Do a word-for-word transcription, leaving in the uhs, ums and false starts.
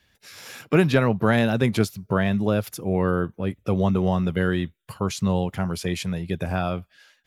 But in general, brand, I think just brand lift or like the one-to-one, the very personal conversation that you get to have